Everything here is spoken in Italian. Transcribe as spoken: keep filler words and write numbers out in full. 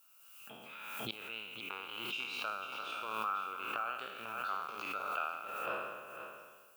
Gli eventi politici stanno trasformando l'Italia in un campo di battaglia.